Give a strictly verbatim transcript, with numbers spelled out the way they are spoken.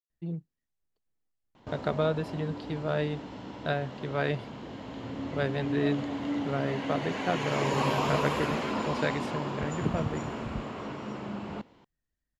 sim. Acaba decidindo que vai, é, que vai, vai vender, vai fabricar droga, né? Acaba que ele consegue ser um grande fabricante.